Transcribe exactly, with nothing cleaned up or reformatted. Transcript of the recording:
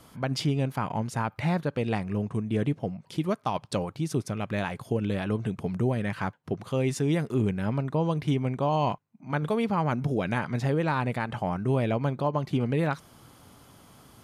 บัญชีเงินฝากออมทรัพย์แทบจะเป็นแหล่งลงทุนเดียวที่ผมคิดว่าตอบโจทย์ที่สุดสำหรับหลายๆคนเลยรวมถึงผมด้วยนะครับผมเคยซื้ออย่างอื่นนะมันก็บางทีมันก็มันก็มีความผันผวนอ่ะมันใช้เวลาในการถอนด้วยแล้วมันก็บางทีมันไม่ได้รัก